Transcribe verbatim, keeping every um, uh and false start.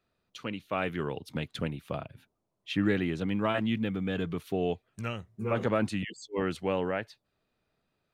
twenty-five-year-olds make twenty-five. She really is. I mean, Ryan, you'd never met her before. No. no. Like Abantu, you saw her as well, right?